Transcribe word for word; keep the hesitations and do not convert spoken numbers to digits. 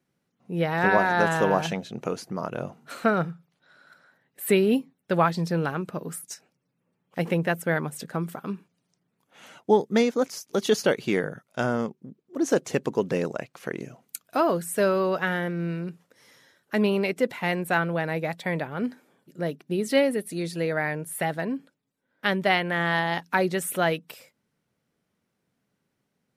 Yeah. The, that's the Washington Post motto. Huh. See? The Washington Lamppost. I think that's where it must have come from. Well, Maeve, let's let's just start here. Uh, what is a typical day like for you? Oh, so, um, I mean, it depends on when I get turned on. Like these days, it's usually around seven. And then uh, I just like,